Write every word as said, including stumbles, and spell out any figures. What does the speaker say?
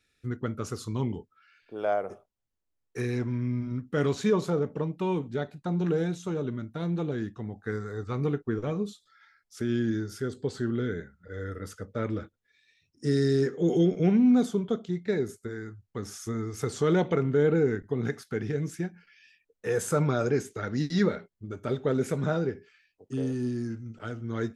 de cuentas es un hongo. Claro. Eh, pero sí, o sea, de pronto ya quitándole eso y alimentándola y como que dándole cuidados, sí, sí es posible eh, rescatarla. Y un, un asunto aquí que este, pues, eh, se suele aprender eh, con la experiencia, esa madre está viva, de tal cual esa madre. Okay. Y no hay